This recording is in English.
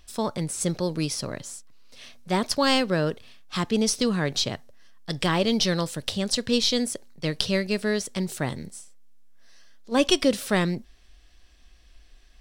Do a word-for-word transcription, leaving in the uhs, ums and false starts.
and simple resource. That's why I wrote Happiness Through Hardship, a guide and journal for cancer patients, their caregivers, and friends. Like a good friend,